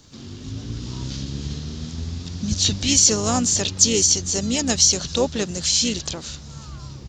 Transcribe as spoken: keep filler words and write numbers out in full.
митсубиси лансер десять замена всех топливных фильтров